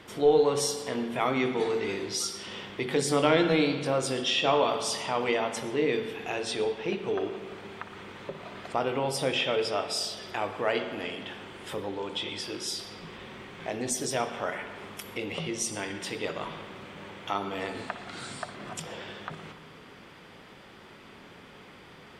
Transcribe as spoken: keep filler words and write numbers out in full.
flawless and valuable it is, because not only does it show us how we are to live as your people, but it also shows us our great need for the Lord Jesus. And this is our prayer in his name together. Amen.